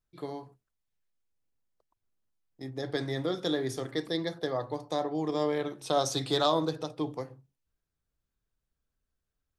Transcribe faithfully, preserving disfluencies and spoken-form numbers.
Co- Y dependiendo del televisor que tengas, te va a costar burda ver, o sea, siquiera dónde estás tú, pues.